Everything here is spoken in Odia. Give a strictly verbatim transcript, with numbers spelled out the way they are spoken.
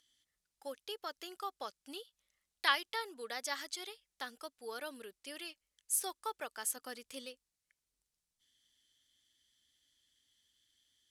କୋଟିପତିଙ୍କ ପତ୍ନୀ ଟାଇଟାନ୍ ବୁଡ଼ାଜାହାଜରେ ତାଙ୍କ ପୁଅର ମୃତ୍ୟୁରେ ଶୋକ ପ୍ରକାଶ କରିଥିଲେ।